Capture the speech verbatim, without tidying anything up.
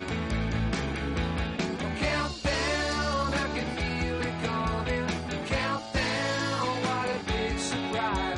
Countdown, I can feel it coming. Countdown, what a big surprise.